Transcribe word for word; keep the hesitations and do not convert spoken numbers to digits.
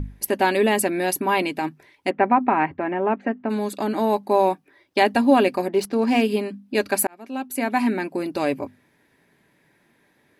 Muistetaan yleensä myös mainita, että vapaaehtoinen lapsettomuus on ok ja että huoli kohdistuu heihin, jotka saavat lapsia vähemmän kuin toivovat.